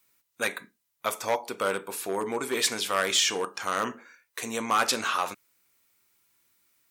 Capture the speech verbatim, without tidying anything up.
like I've talked about it before, motivation is very short term. Can you imagine having